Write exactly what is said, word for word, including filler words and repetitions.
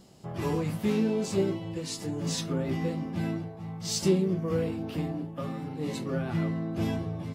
Oh, he feels a piston scraping, steam breaking on his brow.